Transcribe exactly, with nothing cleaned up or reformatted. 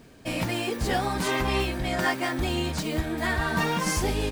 Baby, don't you need me like I need you now? See